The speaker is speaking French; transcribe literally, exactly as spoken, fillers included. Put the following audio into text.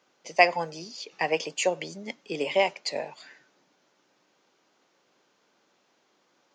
C'est agrandi avec les turbines et les réacteurs.